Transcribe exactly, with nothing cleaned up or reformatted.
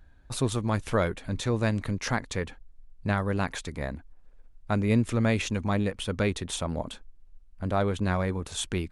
muscles of my throat, until then contracted, now relaxed again, and the inflammation of my lips abated somewhat, and I was now able to speak.